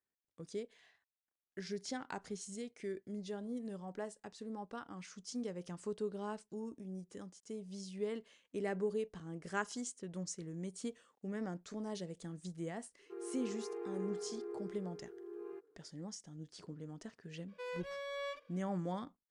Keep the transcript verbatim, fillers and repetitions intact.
OK? Je tiens à préciser que Midjourney ne remplace absolument pas un shooting avec un photographe ou une identité visuelle élaborée par un graphiste dont c'est le métier ou même un tournage avec un vidéaste. C'est juste un outil complémentaire. Personnellement, c'est un outil complémentaire que j'aime beaucoup. Néanmoins,